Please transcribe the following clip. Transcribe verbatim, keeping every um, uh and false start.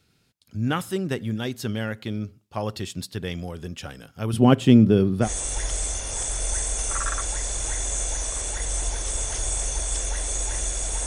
nothing that unites American politicians today more than China. I was watching the...